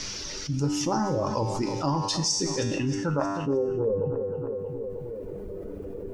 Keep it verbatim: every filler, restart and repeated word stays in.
The flower of the artistic and intellectual world.